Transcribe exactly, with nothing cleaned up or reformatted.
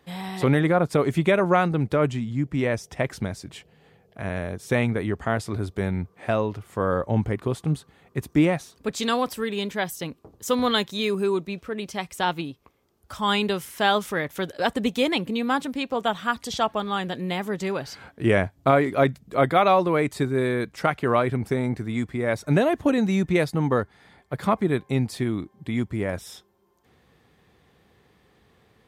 Yeah. So nearly got it. So if you get a random dodgy U P S text message uh, saying that your parcel has been held for unpaid customs, it's B S. But you know what's really interesting? Someone like you who would be pretty tech savvy kind of fell for it for th- at the beginning. Can you imagine people that had to shop online that never do it? Yeah. I, I, I got all the way to the track your item thing, to the U P S, and then I put in the U P S number. I copied it into the U P S.